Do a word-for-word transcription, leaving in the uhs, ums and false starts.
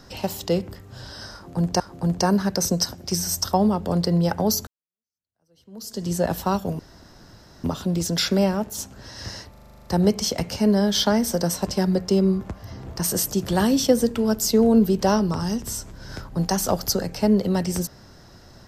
heftig. Und, da, und dann hat das ein, dieses Traumabond in mir ausgelöst. Also ich musste diese Erfahrung machen, diesen Schmerz, damit ich erkenne, Scheiße, das hat ja mit dem, das ist die gleiche Situation wie damals. Und das auch zu erkennen, immer dieses